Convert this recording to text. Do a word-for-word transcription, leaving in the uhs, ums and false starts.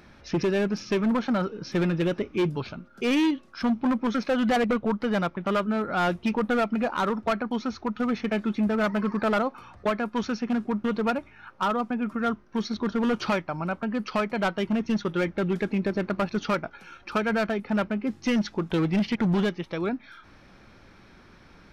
Six এর জায়গাতে seven বসান আর সেভেন এর জায়গাতে এইট বসান। এই সম্পূর্ণ প্রসেসটা যদি আরেকবার করতে যান আপনি, তাহলে আপনার কি করতে হবে, আপনাকে আরো কয়টা প্রসেস করতে হবে সেটা একটু চিন্তা করে আপনাকে টোটাল আরো কয়টা প্রসেস এখানে করতে হতে পারে। আরো আপনাকে টোটাল প্রসেস করতে হলো ছয়টা, মানে আপনাকে ছয়টা ডাটা এখানে চেঞ্জ করতে হবে, একটা দুইটা তিনটা চারটা পাঁচটা ছয়টা ছয়টা ডাটা এখানে আপনাকে চেঞ্জ করতে হবে। জিনিসটা একটু বোঝার চেষ্টা করেন।